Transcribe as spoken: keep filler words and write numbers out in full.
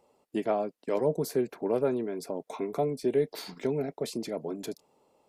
네가 여러 곳을 돌아다니면서 관광지를 구경을 할 것인지가 먼저